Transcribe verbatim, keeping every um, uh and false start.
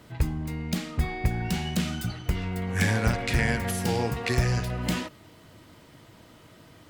And I can't forget